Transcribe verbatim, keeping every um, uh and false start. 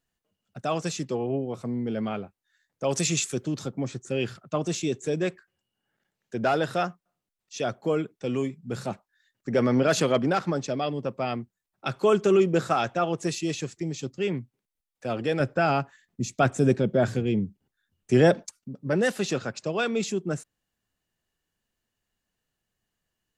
אתה רוצה שיתעוררו רחמים מלמעלה. אתה רוצה שישפטו אותך כמו שצריך. אתה רוצה שיהיה צדק, תדע לך שהכל תלוי בך. זה גם אמירה של רבי נחמן שאמרנו אותה פעם, הכל תלוי בך. אתה רוצה שיהיה שופטים ושוטרים? תארגן אתה משפט צדק כלפי אחרים. תראה, בנפש שלך, כשאתה רואה מישהו תנס...